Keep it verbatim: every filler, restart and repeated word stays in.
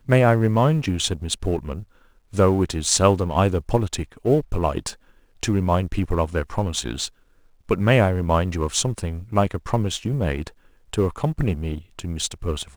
"May I remind you," said Miss Portman, "though it is seldom either politic or polite to remind people of their promises, but may I remind you of something like a promise you made to accompany me to Mister Percival?"